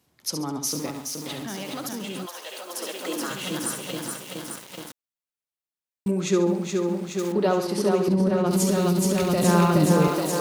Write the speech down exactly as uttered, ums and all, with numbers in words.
co má na sobě. No, jak moc můžeš moc ty máš na sobě? Můžu, můžu, můžu. Události jsou jedinou relací, která